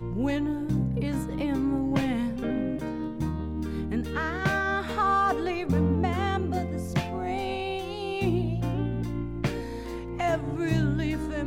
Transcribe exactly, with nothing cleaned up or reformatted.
Winter is in the wind, and I hardly remember the spring. Every leaf in